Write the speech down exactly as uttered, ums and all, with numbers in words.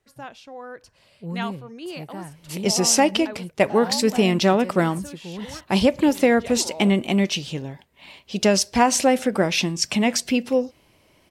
that short. Now for me, it was is a psychic that works with the angelic realm, a hypnotherapist and an energy healer. He does past life regressions, connects people